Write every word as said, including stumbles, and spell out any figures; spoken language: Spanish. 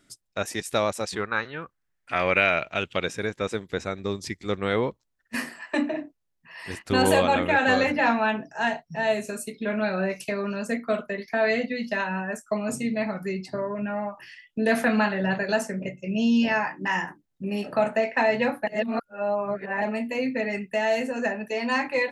Así estabas hace un año. Ahora, al parecer, estás empezando un ciclo nuevo. No sé Estuvo a por lo qué ahora le mejor. llaman a, a eso ciclo nuevo, de que uno se corte el cabello y ya es como si, mejor dicho, uno le fue mal en la relación que tenía, nada. Mi corte de cabello fue de modo gravemente diferente a eso, o sea, no tiene nada que ver